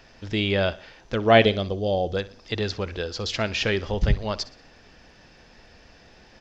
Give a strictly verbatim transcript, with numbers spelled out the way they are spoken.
the uh, the writing on the wall, but it is what it is. I was trying to show you the whole thing at once.